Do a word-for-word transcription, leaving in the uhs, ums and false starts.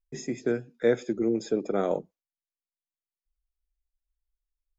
Minimalistyske eftergrûn sintraal.